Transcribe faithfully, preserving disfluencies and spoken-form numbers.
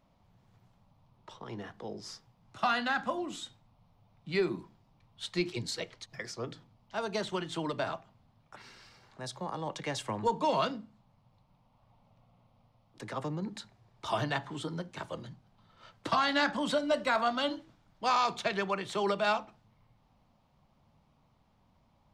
Pineapples. Pineapples? You, stick insect. Excellent. Have a guess what it's all about. There's quite a lot to guess from. Well, go on. The government? Pineapples and the government? Pineapples and the government? Well, I'll tell you what it's all about.